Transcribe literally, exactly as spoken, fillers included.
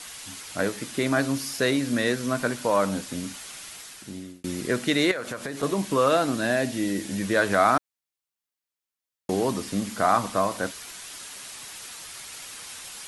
Aí eu fiquei mais uns seis meses na Califórnia, assim. E eu queria, eu tinha feito todo um plano, né, de, de viajar todo, assim, de carro e tal, até